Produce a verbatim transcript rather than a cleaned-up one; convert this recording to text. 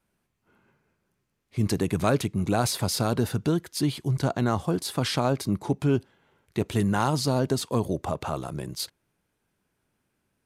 Hinter der gewaltigen Glasfassade verbirgt sich unter einer holzverschalten Kuppel der Plenarsaal des Europaparlaments.